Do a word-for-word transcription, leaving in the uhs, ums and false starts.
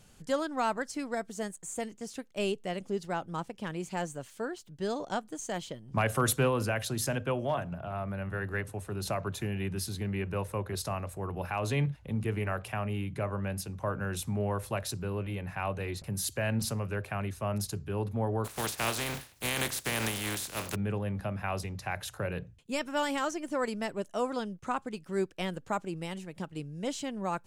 Dylan Roberts, who represents Senate District eight, that includes Routt and Moffat counties, has the first bill of the session. My first bill is actually Senate Bill one, um, and I'm very grateful for this opportunity. This is going to be a bill focused on affordable housing and giving our county governments and partners more flexibility in how they can spend some of their county funds to build more workforce housing and expand the use of the middle-income housing tax credit. Yampa Valley Housing Authority met with Overland Property Group and the property management company Mission Rock